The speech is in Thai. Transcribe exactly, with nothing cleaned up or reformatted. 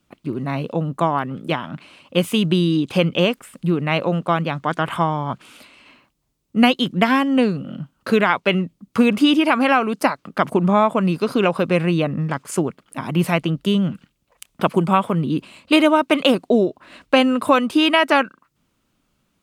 อยู่ในองค์กรอย่าง เอส ซี บี เท็น เอ็กซ์ อยู่ในองค์กรอย่างปตท.ในอีกด้านหนึ่งคือเราเป็นพื้นที่ที่ทำให้เรารู้จักกับคุณพ่อคนนี้ก็คือเราเคยไปเรียนหลักสูตรอ่า Design Thinking กับคุณพ่อคนนี้เรียกได้ว่าเป็นเอกอุเป็นคนที่น่าจะ